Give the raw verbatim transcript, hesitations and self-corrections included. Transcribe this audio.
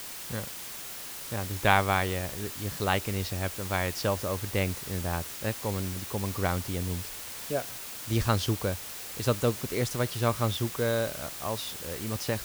Ja. Ja, dus daar waar je je gelijkenissen hebt en waar je hetzelfde over denkt, inderdaad. Hè, common, die common ground die je noemt. Ja. Die gaan zoeken. Is dat ook het eerste wat je zou gaan zoeken als uh, iemand zegt